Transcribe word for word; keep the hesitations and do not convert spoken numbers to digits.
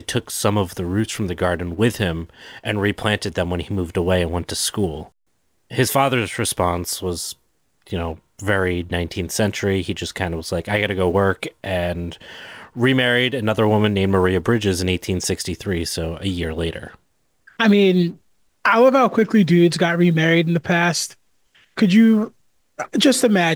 took some of the roots from the garden with him and replanted them when he moved away and went to school. His father's response was, you know, very nineteenth century. He just kind of was like, I gotta go work, and remarried another woman named Maria Bridges in eighteen sixty-three, so a year later. I mean, I love how quickly dudes got remarried in the past. Could you just imagine